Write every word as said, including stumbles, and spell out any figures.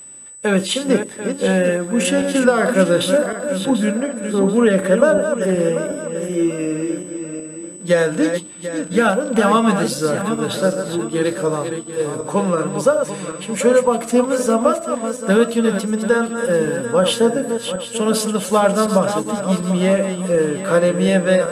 Evet, şimdi e, bu şekilde arkadaşlar bugünlük buraya kadar e, e, geldik. Yarın devam edeceğiz arkadaşlar bu geri kalan e, konularımıza. Şimdi şöyle baktığımız zaman devlet yönetiminden e, başladık. Sonra sınıflardan bahsettik. İlmiye, e, kalemiye ve